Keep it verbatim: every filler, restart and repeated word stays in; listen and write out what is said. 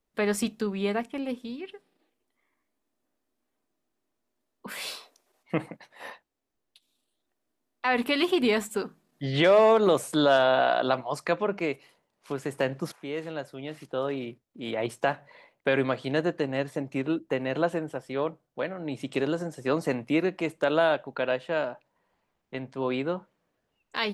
Pero si tuviera que elegir, uf, a ver, ¿qué elegirías tú? Yo los la, la mosca porque pues está en tus pies, en las uñas y todo y, y ahí está. Pero imagínate tener, sentir, tener la sensación, bueno, ni siquiera es la sensación, sentir que está la cucaracha en tu oído. Ay,